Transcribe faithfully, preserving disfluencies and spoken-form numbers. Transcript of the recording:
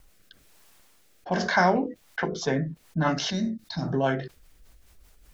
Porthcawl, twpsyn, Nantlle, tabloid.